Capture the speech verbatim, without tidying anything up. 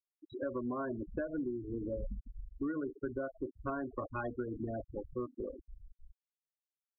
ever mined, the seventies was a really productive time for high-grade natural turquoise.